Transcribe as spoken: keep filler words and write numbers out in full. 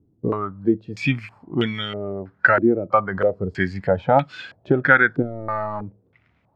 decisiv în cariera ta de grafer, să zic așa, cel care te-a